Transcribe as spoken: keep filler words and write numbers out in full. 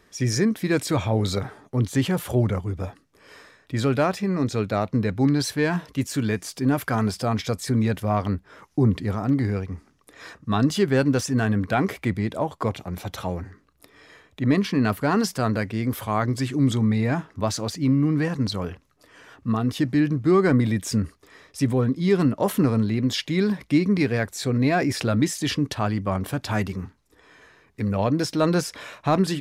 Sie sind wieder zu Hause und sicher froh darüber. Die Soldatinnen und Soldaten der Bundeswehr, die zuletzt in Afghanistan stationiert waren, und ihre Angehörigen. Manche werden das in einem Dankgebet auch Gott anvertrauen. Die Menschen in Afghanistan dagegen fragen sich umso mehr, was aus ihnen nun werden soll. Manche bilden Bürgermilizen. Sie wollen ihren offeneren Lebensstil gegen die reaktionär-islamistischen Taliban verteidigen. Im Norden des Landes haben sich